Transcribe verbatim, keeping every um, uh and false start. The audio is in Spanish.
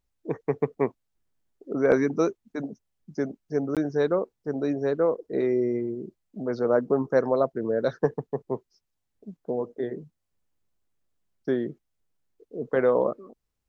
O sea, siendo, siendo, siendo- siendo sincero, siendo sincero, eh, me suena algo enfermo a la primera, como que sí, pero